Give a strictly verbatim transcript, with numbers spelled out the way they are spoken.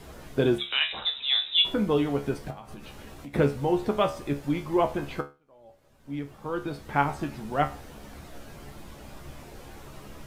that is familiar with this passage, because most of us, if we grew up in church at all, we have heard this passage rep